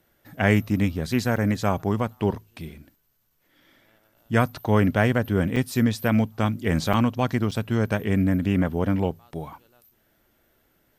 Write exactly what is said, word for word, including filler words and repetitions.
Äitini ja sisareni saapuivat Turkkiin. Jatkoin päivätyön etsimistä, mutta en saanut vakituista työtä ennen viime vuoden loppua.